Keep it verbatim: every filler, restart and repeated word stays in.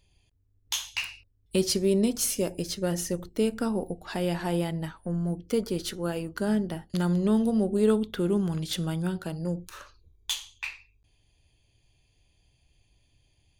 Ekibiina ekitsya ekibatsire kuteekaho okuhayahayana omu butegyeki bwa Uganda na munonga omu bwire obu turimu nikimanywa nka N U P.